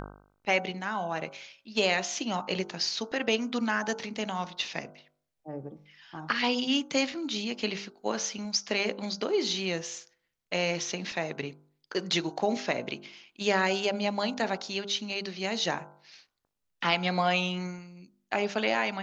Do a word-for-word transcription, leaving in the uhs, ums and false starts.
Febre na hora. E é assim, ó, ele tá super bem, do nada trinta e nove de febre. Febre. Ah. Aí teve um dia que ele ficou assim, uns, tre- uns dois dias é, sem febre. Eu digo, com febre. E aí a minha mãe tava aqui, eu tinha ido viajar. Aí minha mãe... Aí eu falei, ai, mãe,